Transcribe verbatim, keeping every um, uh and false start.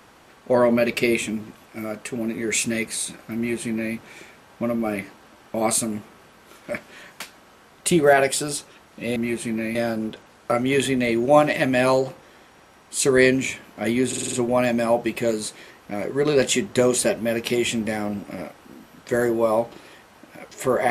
oral medication uh, to one of your snakes. I'm using a one of my awesome T-Radixes, and I'm using a and I'm using a one milliliter syringe. I use it as a one milliliter because uh, it really lets you dose that medication down uh, very well for